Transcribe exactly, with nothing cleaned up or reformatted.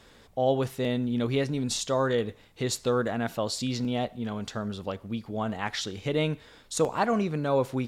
all within, you know, he hasn't even started his third N F L season yet, you know, in terms of like week one actually hitting. So I don't even know if we